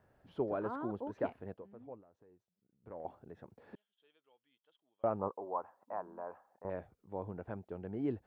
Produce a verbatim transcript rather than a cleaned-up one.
Så, eller skons ah, okay. beskaffenhet då, för att hålla sig bra liksom. Så är det bra att byta skor varannan år eller eh, var hundrafemtionde mil.